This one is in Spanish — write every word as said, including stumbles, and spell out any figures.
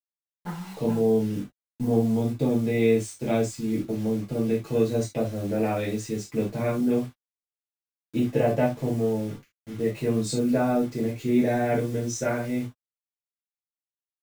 como, como un montón de extras y un montón de cosas pasando a la vez y explotando. Y trata como de que un soldado tiene que ir a dar un mensaje